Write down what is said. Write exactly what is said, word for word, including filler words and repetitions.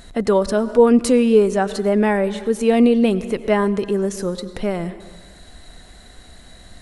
A daughter, born two years after their marriage, was the only link that bound the ill-assorted pair.